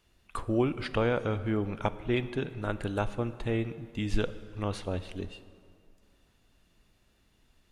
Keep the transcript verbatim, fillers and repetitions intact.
Kohl Steuererhöhungen ablehnte, nannte Lafontaine diese unausweichlich.